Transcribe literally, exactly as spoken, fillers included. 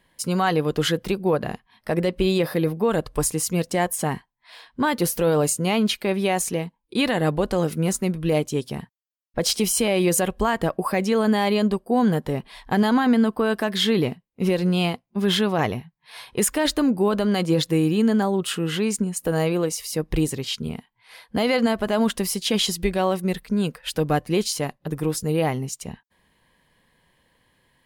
Снимали вот уже три года, когда переехали в город после смерти отца. Мать устроилась нянечкой в ясли, Ира работала в местной библиотеке. Почти вся ее зарплата уходила на аренду комнаты, а на мамину кое-как жили, вернее, выживали. И с каждым годом надежда Ирины на лучшую жизнь становилась все призрачнее. Наверное, потому что все чаще сбегала в мир книг, чтобы отвлечься от грустной реальности.